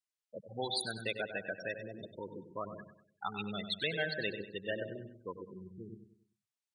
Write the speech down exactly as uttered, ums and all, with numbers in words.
Host ng Teka Teka segment na COVID-Con, ang inyong explainer sa latest development COVID nineteen.